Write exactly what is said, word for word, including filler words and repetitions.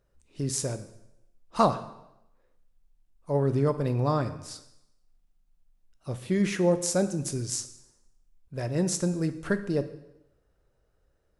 He said, "Huh," over the opening lines. A few short sentences that instantly pricked the